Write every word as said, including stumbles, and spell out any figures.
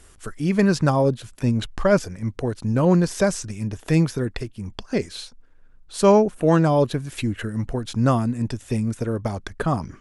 For even as knowledge of things present imports no necessity into things that are taking place, so foreknowledge of the future imports none into things that are about to come.